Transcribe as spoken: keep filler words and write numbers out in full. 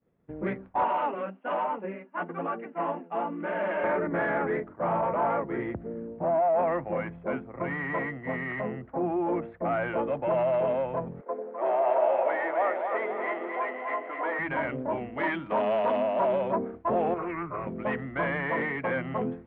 We all are jolly, happy-go-lucky from a merry, merry crowd are we. Our voices ringing to skies above. Oh, we are singing, singing to maidens whom we love. Oh, lovely maidens,